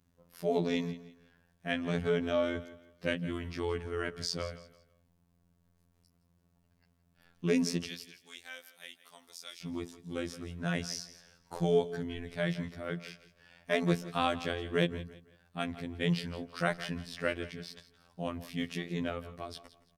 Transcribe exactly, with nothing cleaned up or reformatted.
fall in and let her know that you enjoyed her episode. Lynn suggested we have a conversation with Leslie Nace, core communication coach, and with R J Redman, unconventional traction strategist, on future InnovaBuzz.